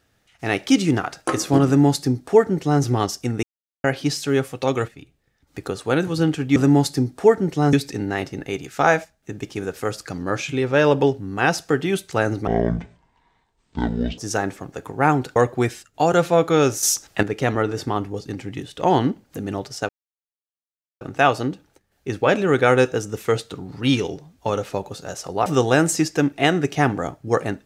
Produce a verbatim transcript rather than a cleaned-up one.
And I kid you not, it's one of the most important lens mounts in the entire history of photography, because when it was introduced, the most important lens used in nineteen eighty-five, it became the first commercially available, mass-produced lens mount that was designed from the ground up to work with autofocus. And the camera this mount was introduced on, the Minolta seven thousand, is widely regarded as the first real autofocus S L R. The lens system and the camera were an